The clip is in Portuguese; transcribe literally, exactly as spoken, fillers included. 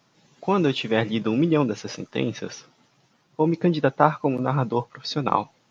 Quando eu tiver lido um milhão dessas sentenças, vou me candidatar como narrador profissional.